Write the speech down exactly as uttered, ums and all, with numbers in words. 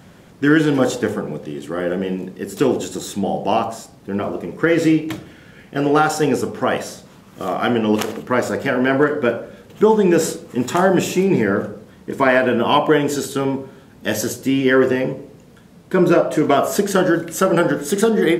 There isn't much different with these, right? I mean, it's still just a small box. They're not looking crazy. And the last thing is the price. Uh, I'm going to look at the price. I can't remember it, but building this entire machine here, if I added an operating system, S S D, everything, comes up to about six hundred, seven hundred, six hundred,